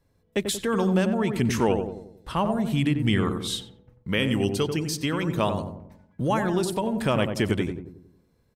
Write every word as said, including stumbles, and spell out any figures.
external memory control, power heated mirrors, manual tilting steering column, wireless phone connectivity.